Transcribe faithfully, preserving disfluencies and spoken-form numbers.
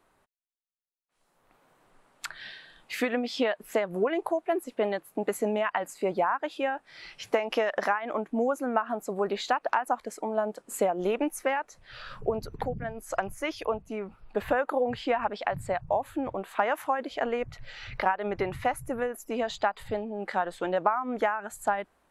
Ich fühle mich hier sehr wohl in Koblenz. Ich bin jetzt ein bisschen mehr als vier Jahre hier. Ich denke, Rhein und Mosel machen sowohl die Stadt als auch das Umland sehr lebenswert. Und Koblenz an sich und die Bevölkerung hier habe ich als sehr offen und feierfreudig erlebt. Gerade mit den Festivals, die hier stattfinden, gerade so in der warmen Jahreszeit.